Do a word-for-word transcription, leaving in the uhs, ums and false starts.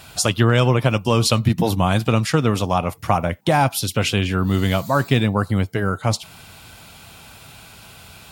It's like you were able to kind of blow some people's minds, but I'm sure there was a lot of product gaps, especially as you're moving up market and working with bigger customers.